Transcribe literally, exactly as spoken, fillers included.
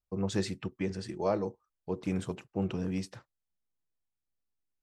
O no sé si tú piensas igual o, o tienes otro punto de vista.